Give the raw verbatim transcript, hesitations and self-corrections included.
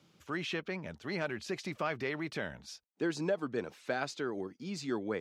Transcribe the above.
Free shipping and three sixty-five day returns. There's never been a faster or easier way